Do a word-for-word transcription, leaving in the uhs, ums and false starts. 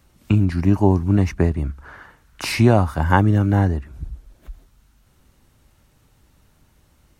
اینجوری قربونش بریم. چی آخه؟ همینم نداریم.